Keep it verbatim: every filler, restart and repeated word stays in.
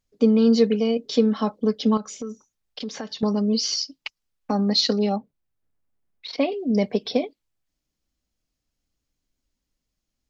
Dinleyince bile kim haklı, kim haksız, kim saçmalamış anlaşılıyor. Şey ne peki?